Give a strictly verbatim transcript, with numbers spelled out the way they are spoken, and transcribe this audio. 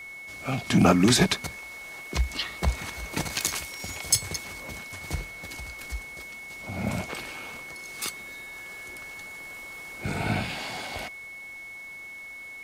Do not lose it.